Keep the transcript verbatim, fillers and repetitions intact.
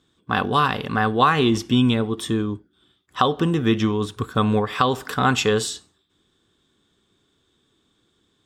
my why. My why is being able to help individuals become more health conscious